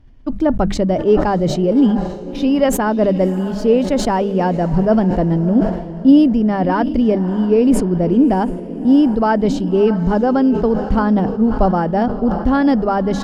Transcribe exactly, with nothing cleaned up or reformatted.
ಶುಕ್ಲಪಕ್ಷದ ಏಕಾದಶಿಯಲ್ಲಿ ಕ್ಷೀರಸಾಗರದಲ್ಲಿ ಶೇಷಶಾಯಿಯಾದ ಭಗವಂತನನ್ನು ಈ ದಿನ ರಾತ್ರಿಯಲ್ಲಿ ಏಳಿಸುವುದರಿಂದ ಈ ದ್ವಾದಶಿಗೆ ಭಗವಂತೋತ್ಥಾನ ರೂಪವಾದ ಉತ್ಥಾನ ದ್ವಾದಶಿ